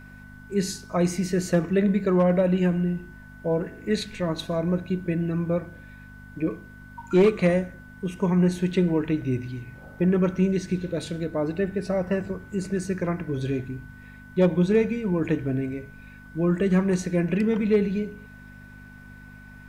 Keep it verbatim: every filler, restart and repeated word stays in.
इस आईसी से सैम्पलिंग भी करवा डाली हमने, और इस ट्रांसफार्मर की पिन नंबर जो एक है उसको हमने स्विचिंग वोल्टेज दे दिए। पिन नंबर तीन इसकी कैपेसिटर के पॉजिटिव के साथ है, तो इसमें से करंट गुजरेगी, जब गुजरेगी वोल्टेज बनेंगे। वोल्टेज हमने सेकेंडरी में भी ले लिए,